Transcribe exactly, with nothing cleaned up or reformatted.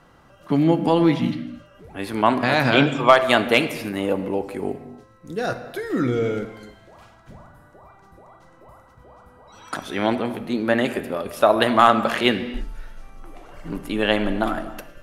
Kom op, Waluigi. Deze man, het uh-huh. enige waar hij aan denkt is een heel blok, joh. Ja, tuurlijk. Als iemand hem verdient, ben ik het wel. Ik sta alleen maar aan het begin. Omdat iedereen me naait.